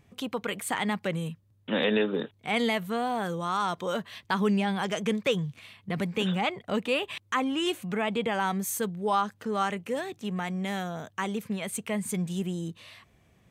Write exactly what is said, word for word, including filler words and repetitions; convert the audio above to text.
Okey, peperiksaan apa ni? N-level. N-level. Wah, apa tahun yang agak genting dan penting kan? Okey. Alif berada dalam sebuah keluarga di mana Alif menyaksikan sendiri